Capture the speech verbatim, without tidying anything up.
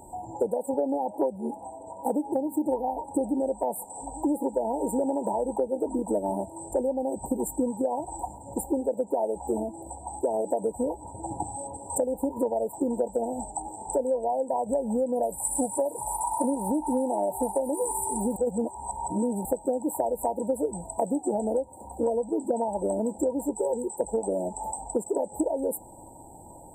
तो दस रुपये में आपको अधिक बेनिफिट होगा, क्योंकि मेरे पास तीस रुपये हैं, इसलिए मैंने ढाई रुपये करके बीट लगाए हैं। चलिए मैंने फिर स्पिन किया है, स्पिन करके क्या देखते हैं क्या होता है, देखिए। चलिए फिर दोबारा स्पिन करते हैं। चलिए वाइल्ड आ गया, ये मेरा सुपर यानी वीक विन आया, सुपर नहीं वीक विन लिख सकते हैं कि साढ़े सात रुपये से अधिक जो है मेरे वॉलेट में जमा हो गया, यानी चौबीस रुपये अभी तक हो गए हैं। उसके बाद फिर आइए